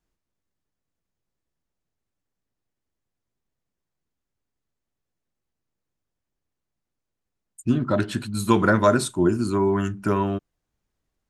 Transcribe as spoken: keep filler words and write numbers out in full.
Sim, o cara tinha que desdobrar em várias coisas, ou então